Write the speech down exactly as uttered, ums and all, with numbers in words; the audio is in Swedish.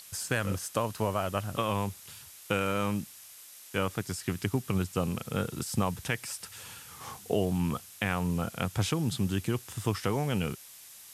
sämsta av två världar här. Ja. Uh, jag har faktiskt skrivit ihop en liten uh, snabb text om en person som dyker upp för första gången nu.